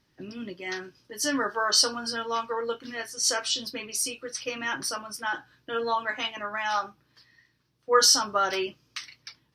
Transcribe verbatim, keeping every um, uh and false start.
The moon again. It's in reverse. Someone's no longer looking at deceptions. Maybe secrets came out and someone's not no longer hanging around for somebody.